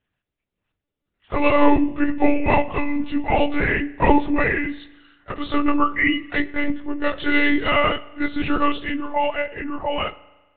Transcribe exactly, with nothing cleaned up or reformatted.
Hello, people, welcome to All Day, Both Ways, episode number eight, I think, we've got today. Uh, this is your host, Andrew Hall, at Andrew Hall at